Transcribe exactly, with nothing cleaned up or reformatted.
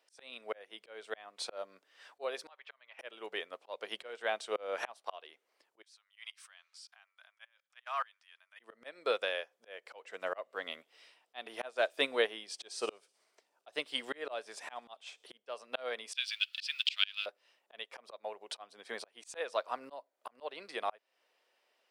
scene where he goes around, um, well, this might be jumping ahead a little bit in the plot, but he goes around to a house party with some uni friends, and, and they are Indian, and they remember their, their culture and their upbringing. And he has that thing where he's just sort of, I think he realizes how much he doesn't know, and he says in the, it's in the trailer, and it comes up multiple times in the film. He's like, he says, like, I'm not, I'm not Indian. I,